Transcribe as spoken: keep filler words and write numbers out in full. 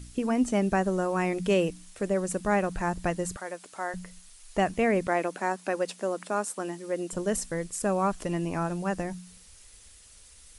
He went in by the low iron gate, for there was a bridle path by this part of the park, that very bridle path by which Philip Jocelyn had ridden to Lisford so often in the autumn weather.